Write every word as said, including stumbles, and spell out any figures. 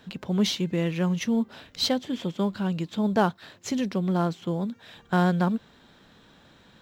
기 포무시베 랑추 샤츠 소소 칸기 총다 친지 좀라손 아 남